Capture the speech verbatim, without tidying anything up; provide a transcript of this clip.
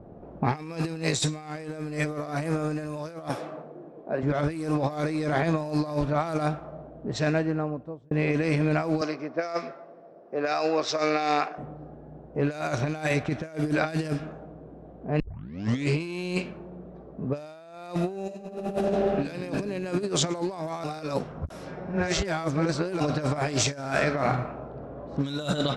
محمد بن إسماعيل بن إبراهيم بن المغيرة الجعفي البخاري رحمه الله تعالى بسندنا متصل إليه من أول كتاب إلى أن وصلنا إلى أثناء كتاب الأدب. به باب لم يكن النبي صلى الله عليه وسلم نشيعا في الصلاة متفحشا. اقرأ. بسم الله الرحمن